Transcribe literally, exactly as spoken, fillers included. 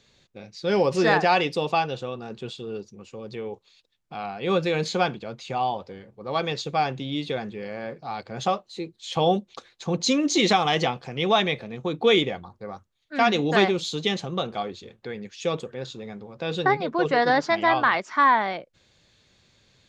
对，所以我自己在是家里做饭的时候呢，就是怎么说就，啊、因为我这个人吃饭比较挑，对，我在外面吃饭，第一就感觉啊、可能稍是从从经济上来讲，肯定外面肯定会贵一点嘛，对吧？家里嗯，对。无非就时间成本高一些，对你需要准备的时间更多，但是你但你可以不觉得做出自己想现在买要的。菜